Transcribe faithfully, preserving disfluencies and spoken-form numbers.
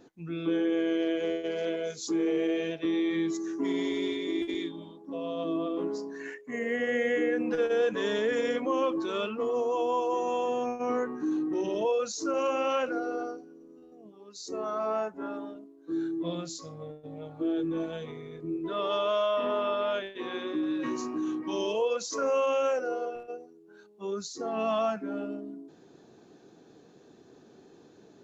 Blessed is he who comes in the name of the Lord. Hosanna, Hosanna, Hosanna in the highest. Hosanna, Hosanna.